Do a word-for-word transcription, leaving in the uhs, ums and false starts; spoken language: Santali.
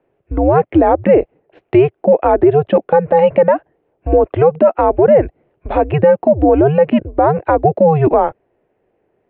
ᱱᱚᱣᱟ ᱠᱞᱟᱵ ᱨᱮ ᱥᱴᱮᱠ ᱠᱚ ᱟᱹᱰᱤ ᱨᱚᱪᱚᱜ ᱠᱟᱱ ᱛᱟᱦᱮᱸ ᱠᱟᱱᱟ᱾ ᱢᱚᱛᱞᱚᱵ ᱫᱚ ᱟᱵᱚᱨᱮᱱ ᱵᱷᱟᱹᱜᱤᱫᱟᱨ ᱠᱚ ᱵᱚᱞᱚᱱ ᱞᱟᱹᱜᱤᱫ ᱵᱟᱝ ᱟᱹᱜᱩ ᱠᱚ ᱦᱩᱭᱩᱜᱼᱟ᱾